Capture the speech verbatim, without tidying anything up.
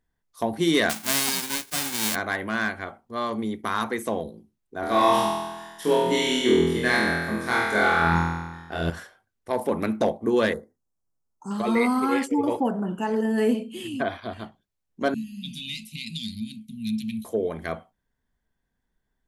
ของพี่อ่ะไม่ไม่ค่อยมีอะไรมากครับก็มีป้าไปส่งแล้วก็ช่วงที่อยู่ที่นั่นค่อนข้างจะเออพอฝนมันตกด้วยอ๋อก็เละเทะไปหมด ช่วงฝนเหมือนกันเลย มันมันจะเละเทะหน่อยเพราะว่าตรงนั้นจะเป็นโคลนครับ